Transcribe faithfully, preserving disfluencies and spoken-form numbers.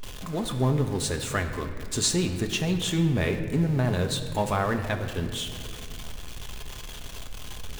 What's wonderful, says Franklin, to see the change soon made in the manners of our inhabitants.